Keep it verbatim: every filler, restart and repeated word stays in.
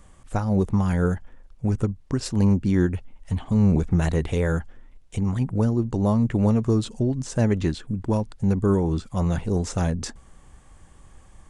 foul with mire, with a bristling beard, and hung with matted hair. It might well have belonged to one of those old savages who dwelt in the burrows on the hillsides.